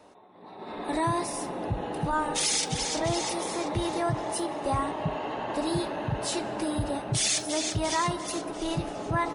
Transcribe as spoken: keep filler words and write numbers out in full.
Раз, два, третий соберет тебя. Три, четыре, запирайте дверь в квартиру.